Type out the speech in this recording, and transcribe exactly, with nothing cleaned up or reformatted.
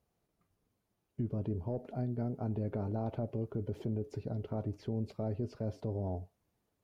Über dem Haupteingang an der Galata-Brücke befindet sich ein traditionsreiches Restaurant.